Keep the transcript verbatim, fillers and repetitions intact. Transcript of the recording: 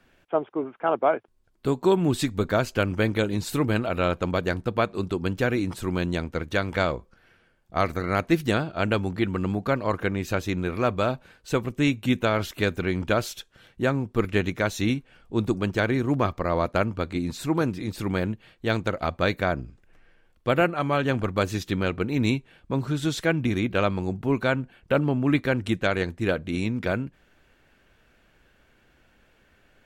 some schools it's kind of both. Toko musik bekas dan bengkel instrumen adalah tempat yang tepat untuk mencari instrumen yang terjangkau. Alternatifnya, Anda mungkin menemukan organisasi nirlaba seperti Guitars Gathering Dust yang berdedikasi untuk mencari rumah perawatan bagi instrumen-instrumen yang terabaikan. Badan amal yang berbasis di Melbourne ini mengkhususkan diri dalam mengumpulkan dan memulihkan gitar yang tidak diinginkan